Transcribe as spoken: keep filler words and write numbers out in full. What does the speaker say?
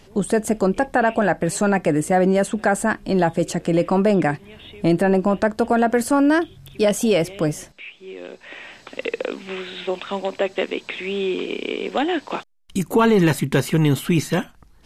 Usted se contactará con la persona que desea venir a su casa en la fecha que le convenga. Entran en contacto con la persona y así es, pues. ¿Y cuál es la situación en Suiza?